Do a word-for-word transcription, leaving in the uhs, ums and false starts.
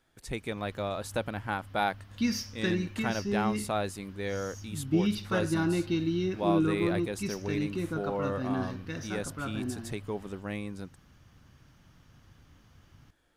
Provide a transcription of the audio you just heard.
taken like a, a step and a half back in kind of downsizing their esports presence while they, I guess, they're waiting for um, E S P to take over the reins and